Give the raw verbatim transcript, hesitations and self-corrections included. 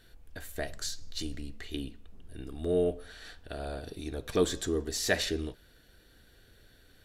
affects G D P. And the more, uh, you know, closer to a recession,